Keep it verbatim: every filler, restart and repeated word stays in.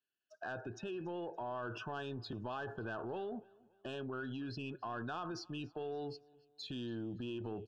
at the table are trying to vie for that role, and we're using our novice meeples to be able